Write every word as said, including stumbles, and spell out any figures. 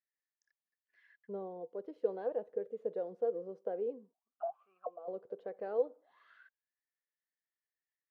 No, potešil návrat Curtisa Jonesa do zostavy. Asi ho málo kto čakal.